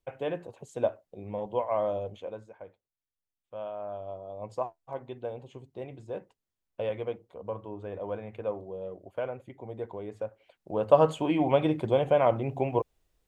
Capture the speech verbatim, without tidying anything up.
التالت هتحس لا الموضوع آه، مش ألذ حاجة. فأنصحك جدا إن أنت تشوف التاني بالذات، هيعجبك برضو زي الأولاني كده، و- وفعلا في كوميديا كويسة. وطه دسوقي وماجد الكدواني فعلا عاملين كومبو